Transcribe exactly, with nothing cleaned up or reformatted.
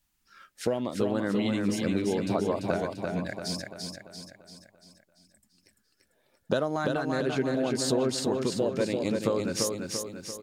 from the from winter the meetings, winter and we will talk about that, that next. next, next. BetOnline dot net is your number one source for football betting info.